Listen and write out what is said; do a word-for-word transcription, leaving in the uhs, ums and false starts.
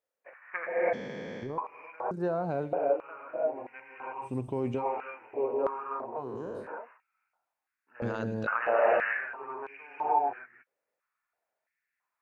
Yok ya, her şunu koyacağım. Yani ee,